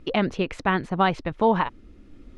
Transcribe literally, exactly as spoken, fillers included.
the empty expanse of ice before her.